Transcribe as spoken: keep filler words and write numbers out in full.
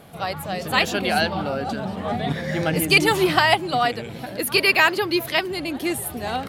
Freizeit. Das sind ja schon die alten Leute. Die man es geht um die alten Leute. Es geht ja gar nicht um die Fremden in den Kisten. Ja?